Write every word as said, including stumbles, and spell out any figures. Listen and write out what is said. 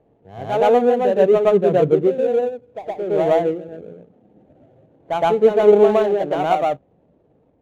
Nah, kalau memang dari bank sudah begitu, tak sesuai. Kasihkan rumahnya, kenapa?